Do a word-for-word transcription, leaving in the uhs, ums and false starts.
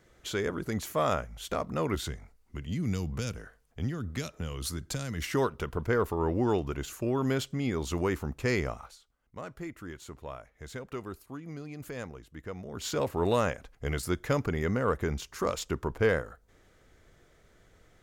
Say everything's fine, stop noticing, but you know better. And your gut knows that time is short to prepare for a world that is four missed meals away from chaos. My Patriot Supply has helped over three million families become more self-reliant and is the company Americans trust to prepare.